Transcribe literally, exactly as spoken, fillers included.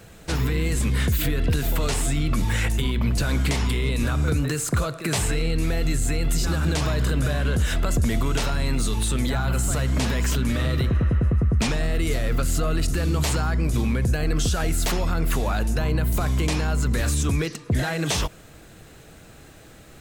Wesen, Viertel vor sieben, eben Tanke gehen, hab im Discord gesehen, Maddie sehnt sich nach nem weiteren Battle, passt mir gut rein, so zum Jahreszeitenwechsel, Maddie. Maddie, ey, was soll ich denn noch sagen, du mit deinem scheiß Vorhang vor deiner fucking Nase, wärst du mit deinem Sch